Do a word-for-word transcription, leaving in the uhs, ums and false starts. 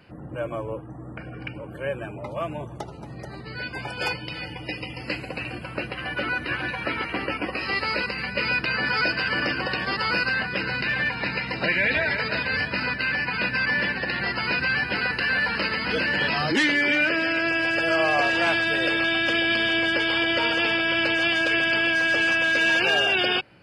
Premalo okrenemo ovamo. Ajde, ajde!